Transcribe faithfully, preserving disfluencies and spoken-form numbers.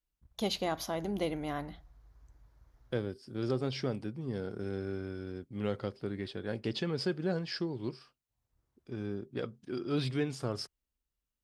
Keşke yapsaydım derim yani. Evet ve zaten şu an dedin ya e, mülakatları geçer. Yani geçemese bile hani şu olur. E, ya özgüveni sarsılır.